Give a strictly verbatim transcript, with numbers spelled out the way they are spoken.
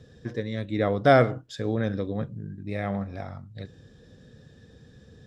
tenía que ir a votar, según el documento, digamos, la, el